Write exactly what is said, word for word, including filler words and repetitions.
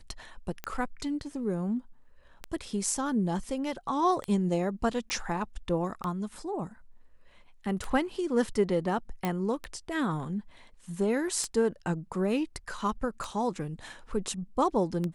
knocked, but crept into the room, but he saw nothing at all in there but a trap door on the floor. And when he lifted it up and looked down, there stood a great copper cauldron, which bubbled and